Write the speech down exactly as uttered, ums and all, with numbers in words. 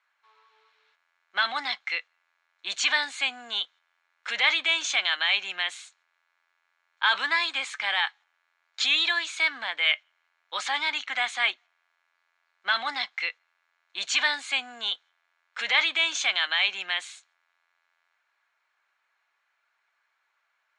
まもなくいちばん線に下り電車が参ります。危ないですから黄色い線までお下がりください。まもなくいちばん線に下り電車が参ります。